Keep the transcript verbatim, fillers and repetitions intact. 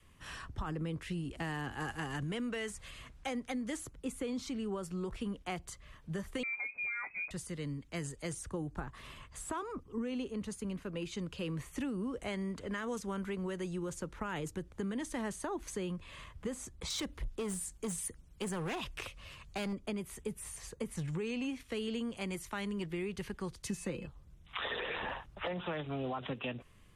parliamentary uh, uh, uh, members. And, and this essentially was looking at the thing interested in as as SCOPA. Some really interesting information came through, and, and I was wondering whether you were surprised. But the minister herself saying this ship is is is a wreck, and, and it's it's it's really failing, and it's finding it very difficult to sail. Thanks for having me once again.